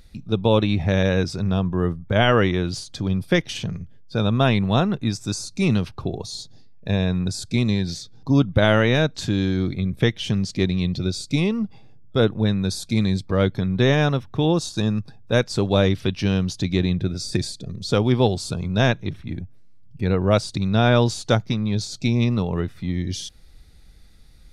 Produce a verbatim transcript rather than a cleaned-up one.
the body has a number of barriers to infection. So the main one is the skin, of course, and the skin is a good barrier to infections getting into the skin. But when the skin is broken down, of course, then that's a way for germs to get into the system. So we've all seen that. If you get a rusty nail stuck in your skin, or if you